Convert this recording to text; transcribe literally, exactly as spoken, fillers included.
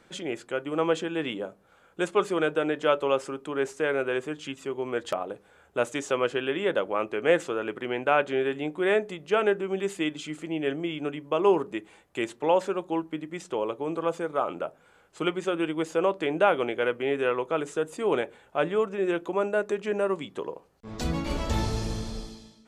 cinesca di una macelleria. L'esplosione ha danneggiato la struttura esterna dell'esercizio commerciale. La stessa macelleria, da quanto emerso dalle prime indagini degli inquirenti, già nel duemilasedici finì nel mirino di balordi che esplosero colpi di pistola contro la serranda. Sull'episodio di questa notte indagano i carabinieri della locale stazione agli ordini del comandante Gennaro Vitolo.